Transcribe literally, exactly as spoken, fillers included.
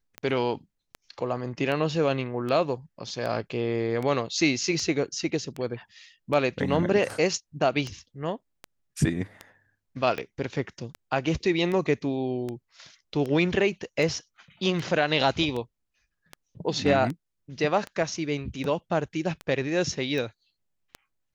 pero con la mentira no se va a ningún lado. O sea que, bueno, sí, sí, sí, que- sí que se puede. Vale, tu Venga, nombre venga. es David, ¿no? Sí. Vale, perfecto. Aquí estoy viendo que tu, tu win rate es infranegativo. O sea, Ujú. llevas casi veintidós partidas perdidas seguidas.